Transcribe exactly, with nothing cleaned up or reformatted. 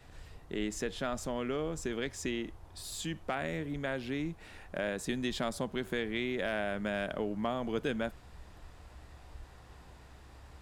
Et cette chanson-là, c'est vrai que c'est super imagé. Euh, c'est une des chansons préférées à ma, aux membres de ma